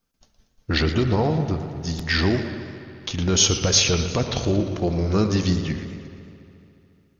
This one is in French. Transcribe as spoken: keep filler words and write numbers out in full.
Je demande, dit Joe, qu'il ne se passionne pas trop pour mon individu.